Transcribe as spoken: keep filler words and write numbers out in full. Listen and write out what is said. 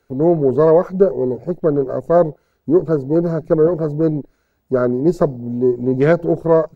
كلهم وزاره واحده، ولا الحكمه ان الاثار يؤخذ منها كما يؤخذ من يعني نسب لجهات اخرى